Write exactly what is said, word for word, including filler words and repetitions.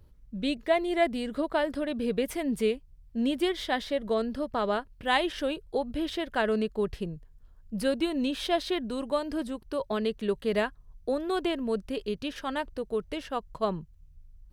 বিজ্ঞানীরা দীর্ঘকাল ধরে ভেবেছেন যে, নিজের শ্বাসের গন্ধ পাওয়া প্রায়শই অভ্যাসের কারণে কঠিন, যদিও নিঃশ্বাসের দুর্গন্ধযুক্ত অনেক লোকেরা অন্যদের মধ্যে এটি সনাক্ত করতে সক্ষম।